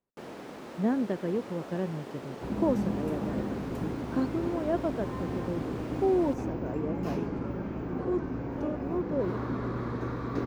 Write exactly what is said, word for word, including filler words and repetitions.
なんだかよくわからないけど、黄砂がやばい。花粉もやばかったけど、黄砂がやばい。ほんと喉